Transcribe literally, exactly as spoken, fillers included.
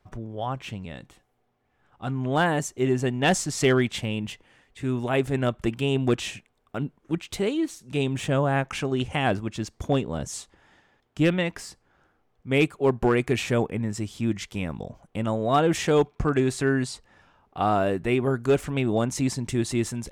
watching it unless it is a necessary change to liven up the game, which which today's game show actually has, which is pointless. Gimmicks make or break a show and is a huge gamble. And a lot of show producers, uh, they were good for maybe one season, two seasons.